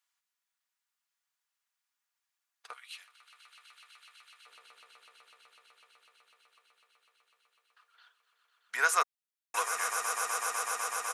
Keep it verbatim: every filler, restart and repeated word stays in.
Tabii ki. Biraz